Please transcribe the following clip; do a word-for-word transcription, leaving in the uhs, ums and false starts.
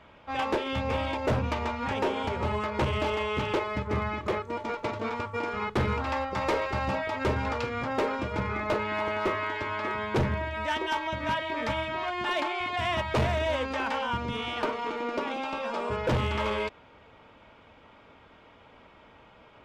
कभी भी कम नहीं होते। जन्म कर भीम नहीं लेते जहां में हम नहीं होते।